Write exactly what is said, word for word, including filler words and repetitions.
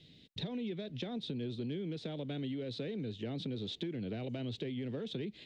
Tony Yvette Johnson is the new Miss Alabama U S A. Miz Johnson is a student at Alabama State University.